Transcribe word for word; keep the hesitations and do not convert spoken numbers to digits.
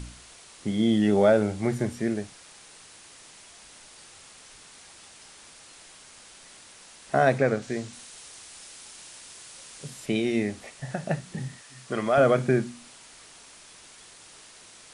Sí, igual, muy sensible. Ah, claro, sí. Sí, normal, aparte,